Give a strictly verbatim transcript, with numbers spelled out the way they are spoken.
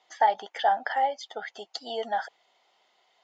sei die Krankheit durch die Gier nach